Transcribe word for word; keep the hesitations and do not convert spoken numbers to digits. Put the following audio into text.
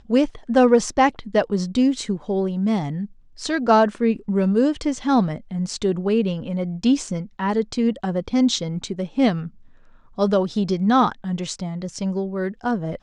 With the respect that was due to holy men, Sir Godfrey removed his helmet and stood waiting in a decent attitude of attention to the hymn, although he did not understand a single word of it.